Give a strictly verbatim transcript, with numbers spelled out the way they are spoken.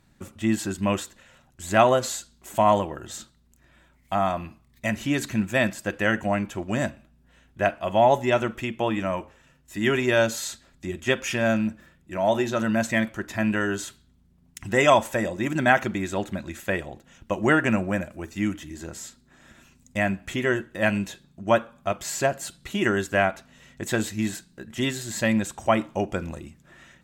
Jesus' most zealous followers, um, and he is convinced that they're going to win. That of all the other people, you know, Theudius, the Egyptian, you know, all these other messianic pretenders, they all failed. Even the Maccabees ultimately failed. But we're going to win it with you, Jesus. And Peter, and what upsets Peter is that it says he's Jesus is saying this quite openly.